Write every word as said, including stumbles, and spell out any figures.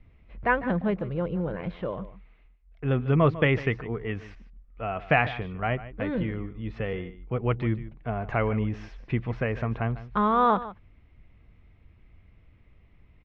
Duncan 会怎么用英文来说？ The the most basic is uh, fashion, right? Like mm. you you say what what do uh, Taiwanese people say sometimes? 哦。